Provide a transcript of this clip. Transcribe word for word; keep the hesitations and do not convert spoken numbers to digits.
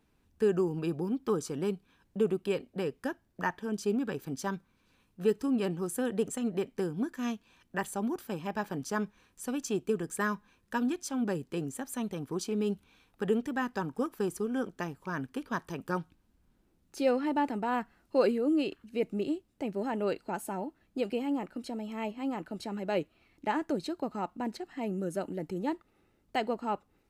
từ đủ mười bốn tuổi trở lên đủ điều kiện để cấp đạt hơn chín mươi bảy phần trăm. Việc thu nhận hồ sơ định danh điện tử mức hai đạt sáu mươi mốt phẩy hai mươi ba phần trăm so với chỉ tiêu được giao, cao nhất trong bảy tỉnh giáp ranh Thành phố Hồ Chí Minh và đứng thứ ba toàn quốc về số lượng tài khoản kích hoạt thành công. Chiều hai mươi ba tháng ba, Hội hữu nghị Việt Mỹ thành phố Hà Nội khóa sáu, nhiệm kỳ hai nghìn không trăm hai mươi hai đến hai nghìn không trăm hai mươi bảy đã tổ chức cuộc họp ban chấp hành mở rộng lần thứ nhất. Tại cuộc họp,